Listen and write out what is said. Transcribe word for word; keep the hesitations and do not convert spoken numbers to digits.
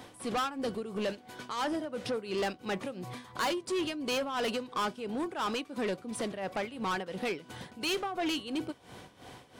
சிவானந்த குருகுலம், ஆதரவற்றோர் இல்லம் மற்றும் ஐ D M தேவாலயம் ஆகிய மூன்று அமைப்புகளுக்கும் சென்ற பள்ளி மாணவர்கள் தீபாவளி இனிப்பு